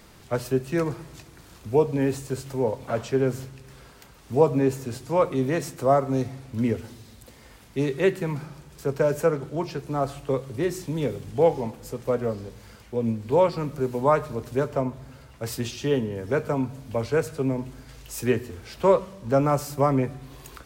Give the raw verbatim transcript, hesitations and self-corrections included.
осветил водное естество, а через водное естество и весь тварный мир. И этим Святая Церковь учит нас, что весь мир, Богом сотворенный, он должен пребывать вот в этом освящении, в этом божественном свете. Что для нас с вами